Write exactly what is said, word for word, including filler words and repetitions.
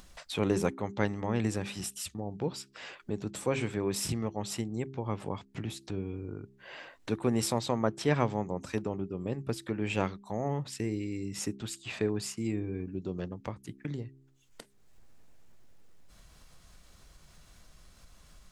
sur les accompagnements et les investissements en bourse, mais toutefois, je vais aussi me renseigner pour avoir plus de, de connaissances en matière avant d'entrer dans le domaine, parce que le jargon, c'est, c'est tout ce qui fait aussi euh, le domaine en particulier.